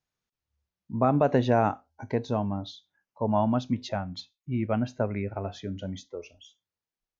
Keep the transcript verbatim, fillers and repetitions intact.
Van batejar aquests homes com a homes mitjans i hi van establir relacions amistoses.